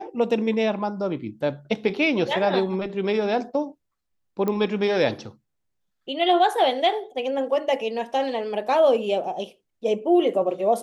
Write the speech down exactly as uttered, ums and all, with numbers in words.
lo terminé armando a mi pinta. Es pequeño, será de un metro y medio de alto por un metro y medio de ancho. ¿Y no los vas a vender teniendo en cuenta que no están en el mercado y hay, y hay público? Porque vos